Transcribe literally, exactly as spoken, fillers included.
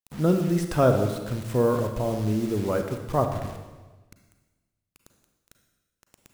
None of these titles confer upon me the right of property.